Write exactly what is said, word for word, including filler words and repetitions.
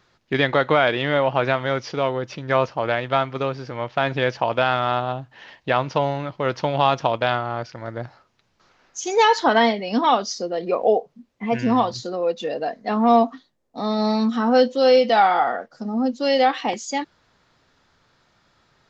有点怪怪的，因为我好像没有吃到过青椒炒蛋，一般不都是什么番茄炒蛋啊、洋葱或者葱花炒蛋啊什么的。新家炒蛋也挺好吃的，有还挺好嗯，吃的，我觉得。然后，嗯，还会做一点儿，可能会做一点儿海鲜。